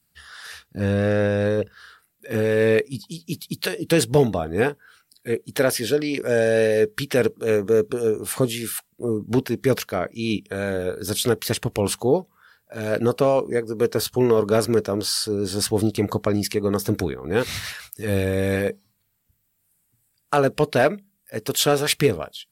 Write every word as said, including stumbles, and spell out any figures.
E, e, i, i, i, to, I to jest bomba, nie? I teraz jeżeli e, Peter e, e, wchodzi w buty Piotrka i e, zaczyna pisać po polsku, e, no to jak gdyby te wspólne orgazmy tam z, ze słownikiem Kopalińskiego następują, nie? E, ale potem to trzeba zaśpiewać.